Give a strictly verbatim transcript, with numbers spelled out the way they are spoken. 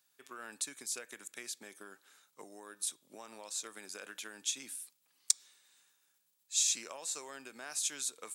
The paper earned two consecutive Pacemaker Awards, one while serving as editor-in-chief. She also earned a Master's of